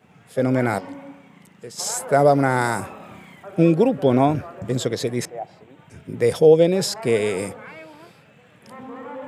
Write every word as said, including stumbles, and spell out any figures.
fenomenal. Estaba una, un grupo, ¿no? Pienso que se dice así, de jóvenes que